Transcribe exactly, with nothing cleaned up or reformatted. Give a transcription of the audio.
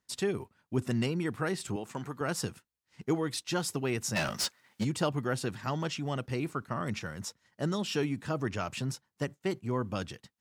too, with the Name Your Price tool from Progressive. It works just the way it sounds. You tell Progressive how much you want to pay for car insurance, and they'll show you coverage options that fit your budget.